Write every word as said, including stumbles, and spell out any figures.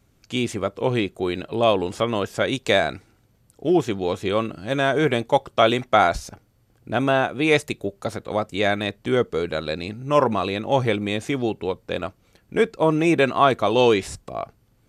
kiisivät ohi kuin laulun sanoissa ikään. Uusi vuosi on enää yhden koktailin päässä. Nämä viestikukkaset ovat jääneet työpöydälleni normaalien ohjelmien sivutuotteena. Nyt on niiden aika loistaa.